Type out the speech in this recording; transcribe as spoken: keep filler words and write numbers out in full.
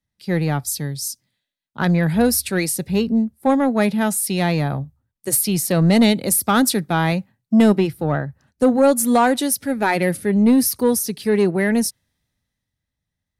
security officers. I'm your host, Teresa Payton, former White House C I O. The C I S O Minute is sponsored by Know be four, the world's largest provider for new school security awareness